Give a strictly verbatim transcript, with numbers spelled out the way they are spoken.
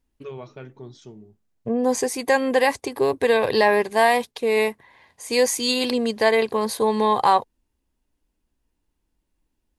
bajar el consumo. No sé si tan drástico, pero la verdad es que sí o sí limitar el consumo a